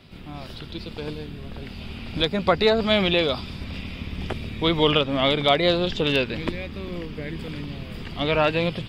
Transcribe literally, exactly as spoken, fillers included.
हाँ छुट्टी से पहले ही बताइए। लेकिन पटिया में मिलेगा, वही बोल रहा था मैं। अगर गाड़ी आ जाए तो चले जाते हैं। मिलेगा तो गाड़ी तो नहीं आएगा। अगर आ जाएंगे तो